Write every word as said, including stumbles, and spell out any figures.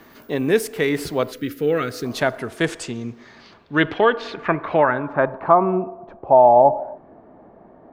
In this case, what's before us in chapter fifteen, reports from Corinth had come to Paul